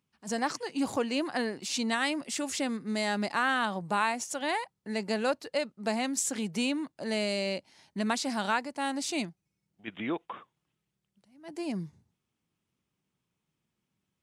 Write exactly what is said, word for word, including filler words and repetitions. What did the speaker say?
אז אנחנו יכולים על שיניים, שוב שהם מהמאה ה-ארבע עשרה, לגלות בהם שרידים למה שהרג את האנשים. בדיוק. די מדהים.